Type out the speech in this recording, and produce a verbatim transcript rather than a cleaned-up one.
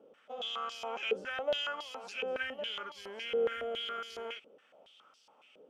Özelem olsun gördüm.